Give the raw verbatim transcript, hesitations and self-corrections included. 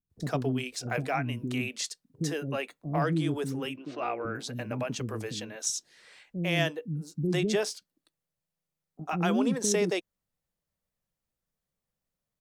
couple weeks, I've gotten engaged to like argue with Leighton Flowers and a bunch of provisionists. And they just, I won't even say they